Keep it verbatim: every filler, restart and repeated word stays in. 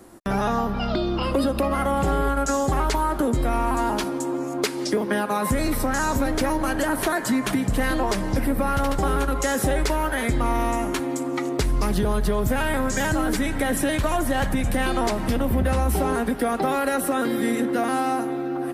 Hoje eu tô marolando numa moto carro, e o menorzinho sonhava que é uma dessa de pequeno. Eu que falo, mano, quer ser igual Neymar, mas de onde eu venho, o menorzinho quer ser igual Zé Pequeno. E no fundo ela sabe que eu adoro essa vida.